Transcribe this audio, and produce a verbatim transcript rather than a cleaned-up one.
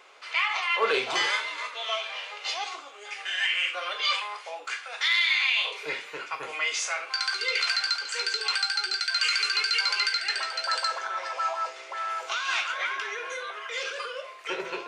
Oh, udah izin. Aku Maisan.